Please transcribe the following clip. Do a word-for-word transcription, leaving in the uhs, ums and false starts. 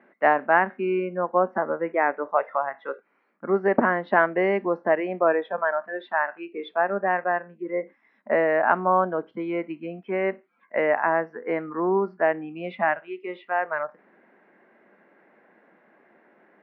در برخی نقاط سبب گرد و خاک خواهد شد. روز پنجشنبه گستره این بارش‌ها مناطق شرقی کشور رو در بر میگیره. اما نکته دیگه این که از امروز در نیمه شرقی کشور مناطق